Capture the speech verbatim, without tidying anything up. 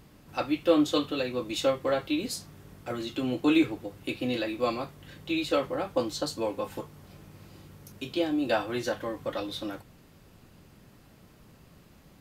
আবৃত অঞ্চলটো লাগিব বিশৰ পৰা ত্ৰিশ আৰু যেটো মুকলি হ'ব এখিনি লাগিব আমাক ত্ৰিশৰ পৰা পঞ্চাশ বৰ্গ ফুট এতিয়া আমি গাহৰি জাতৰ ওপৰত আলোচনা